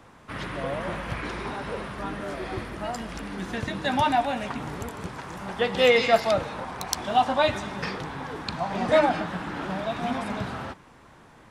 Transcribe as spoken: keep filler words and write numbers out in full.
Se simte manea, bă, în echipă. Checheie și afară. Se lasă băieți.